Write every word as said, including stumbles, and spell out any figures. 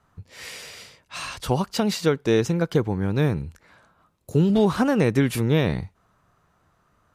하, 저 학창시절 때 생각해보면은 공부하는 애들 중에